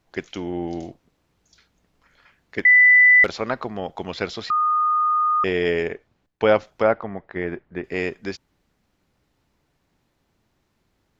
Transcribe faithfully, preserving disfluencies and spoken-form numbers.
que tu, que tu persona como, como ser social eh, pueda, pueda como que de- eh,